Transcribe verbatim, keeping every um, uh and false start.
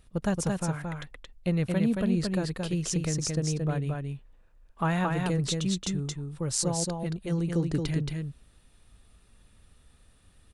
Well, that's, well, that's a, fact. a fact. And if and anybody's, if anybody's got a case against, against anybody, anybody, I have, I have against, against you two for assault, assault and illegal, illegal detention.